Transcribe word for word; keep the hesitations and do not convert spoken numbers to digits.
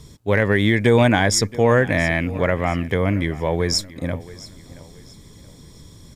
whatever you're doing, I support, and whatever I'm doing, you've always, you know,